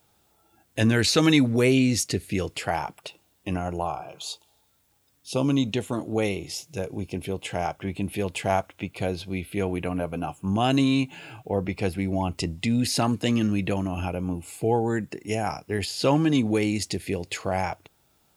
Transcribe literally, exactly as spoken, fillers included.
And there are so many ways to feel trapped in our lives. So many different ways that we can feel trapped. We can feel trapped because we feel we don't have enough money, or because we want to do something and we don't know how to move forward. Yeah, there's so many ways to feel trapped.